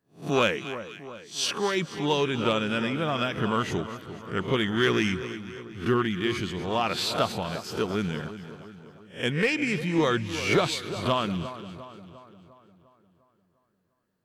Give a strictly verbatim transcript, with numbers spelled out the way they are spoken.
flake. Scraped, loaded, done, and then even on that commercial, they're putting really dirty dishes with a lot of stuff on it still in there. And maybe if you are just done